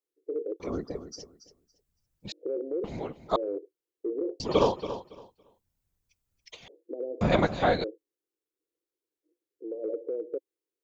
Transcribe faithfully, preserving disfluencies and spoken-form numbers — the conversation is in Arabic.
فاهمك حاجة